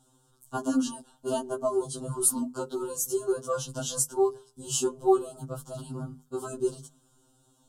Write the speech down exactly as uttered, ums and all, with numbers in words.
а также ряд дополнительных услуг, которые сделают ваше торжество еще более неповторимым. Выберите